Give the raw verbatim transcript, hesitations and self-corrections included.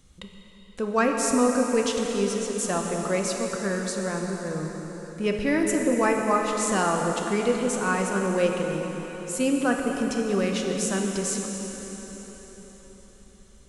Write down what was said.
the white smoke of which diffuses itself in graceful curves around the room. The appearance of the whitewashed cell which greeted his eyes on awakening seemed like the continuation of some disc